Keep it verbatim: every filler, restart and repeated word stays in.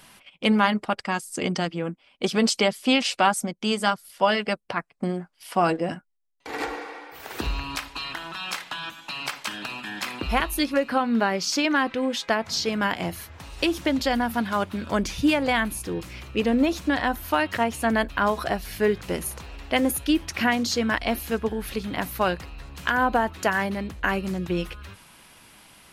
in meinem Podcast zu interviewen. Ich wünsche dir viel Spaß mit dieser vollgepackten Folge. Herzlich willkommen bei Schema Du statt Schema F. Ich bin Jenna von Houten und hier lernst du, wie du nicht nur erfolgreich, sondern auch erfüllt bist. Denn es gibt kein Schema F für beruflichen Erfolg, aber deinen eigenen Weg.